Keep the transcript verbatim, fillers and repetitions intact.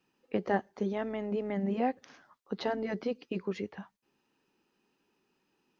eta Tellamendi mendiak Otxandiotik ikusita.